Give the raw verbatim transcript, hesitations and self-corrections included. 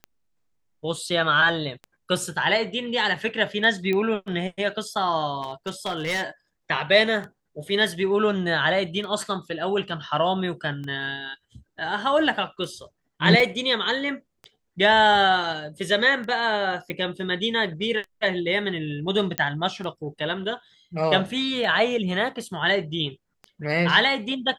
بص يا معلم، قصة علاء الدين دي على فكرة في ناس بيقولوا إن هي قصة قصة اللي هي تعبانة، وفي ناس بيقولوا إن علاء الدين أصلا في الأول كان حرامي وكان آه، هقول لك على القصة. مم. علاء الدين يا معلم جاء في زمان بقى، في كان في مدينة كبيرة اللي هي من المدن بتاع المشرق والكلام ده. كان اه. في عيل هناك اسمه علاء الدين. ماشي. علاء الدين ده